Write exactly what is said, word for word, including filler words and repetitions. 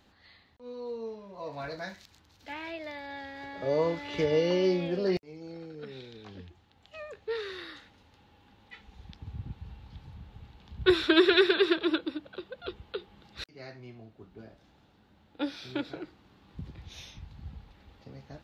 ออกมาได้ไหมได้เลยโอเคเลยพี่แดนมีมงกุฎด้วยใช่ไหมครับ